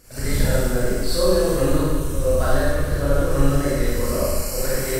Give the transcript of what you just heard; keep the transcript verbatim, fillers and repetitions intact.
so మేము రెండు పల్లె